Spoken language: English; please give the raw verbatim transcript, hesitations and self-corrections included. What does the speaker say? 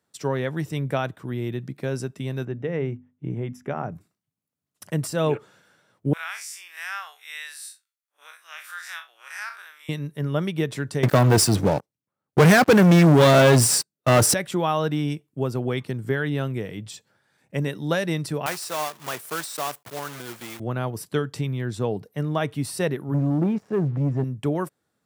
destroy everything God created, because at the end of the day, he hates God. And so yep. what I see now is, what, like, for example, what happened to me, and, and let me get your take on this as well. What happened to me was uh, sexuality was awakened very young age, and it led into, I saw my first soft porn movie when I was thirteen years old. And like you said, it releases these endorphins